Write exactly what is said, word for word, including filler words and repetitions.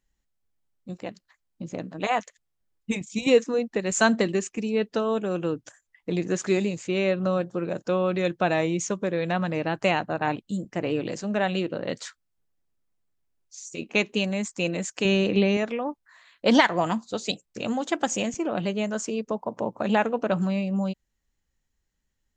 Infierno, infierno, léate. Sí, sí, es muy interesante. Él describe todo lo, lo- él describe el infierno, el purgatorio, el paraíso, pero de una manera teatral increíble. Es un gran libro, de hecho. Sí que tienes, tienes que leerlo. Es largo, ¿no? Eso sí, tienes mucha paciencia y lo vas leyendo así poco a poco. Es largo, pero es muy, muy